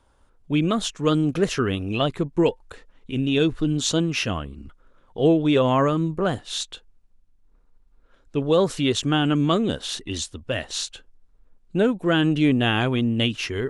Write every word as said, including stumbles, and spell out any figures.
We must run glittering like a brook in the open sunshine, or we are unblessed. The wealthiest man among us is the best. No grandeur now in nature